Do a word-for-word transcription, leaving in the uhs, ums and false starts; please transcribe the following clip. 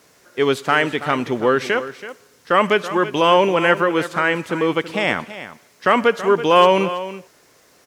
It was time to come to worship. Trumpets were blown whenever it was time to move a camp. Trumpets were blown